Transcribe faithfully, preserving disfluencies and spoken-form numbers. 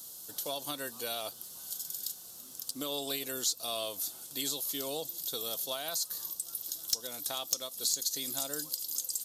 twelve hundred uh, milliliters of diesel fuel to the flask. We're going to top it up to sixteen hundred.